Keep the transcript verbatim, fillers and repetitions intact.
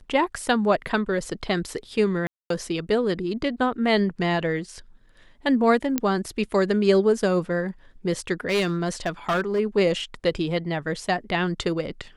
Jack's somewhat cumbrous attempts at humor and sociability did not mend matters, and more than once before the meal was over, Mister Graham must have heartily wished that he had never sat down to it.